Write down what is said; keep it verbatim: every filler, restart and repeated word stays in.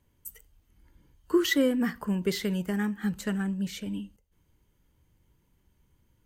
گوش محکوم به شنیدنم همچنان میشنید.